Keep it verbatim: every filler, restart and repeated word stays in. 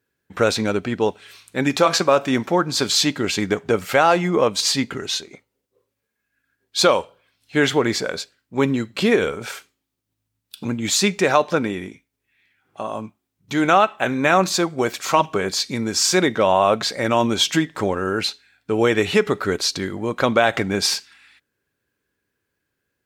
impressing other people. And he talks about the importance of secrecy, the, the value of secrecy. So here's what he says. When you give, when you seek to help the needy, um, do not announce it with trumpets in the synagogues and on the street corners the way the hypocrites do. We'll come back in this